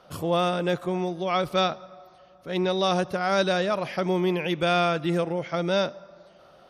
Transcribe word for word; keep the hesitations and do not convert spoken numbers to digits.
إخوانكم الضعفاء، فإن الله تعالى يرحم من عباده الرحماء